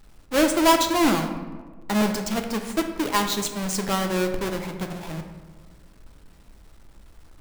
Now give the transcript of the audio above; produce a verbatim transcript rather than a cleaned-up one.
Where's the watch now?" And the detective flicked the ashes from the cigar the reporter had given him.